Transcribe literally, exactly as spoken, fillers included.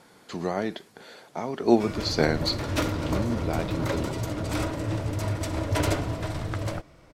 To ride out over the sands, moonlighting below.